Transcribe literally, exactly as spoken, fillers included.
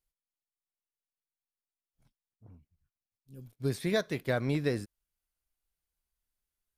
Pues fíjate que a mí desde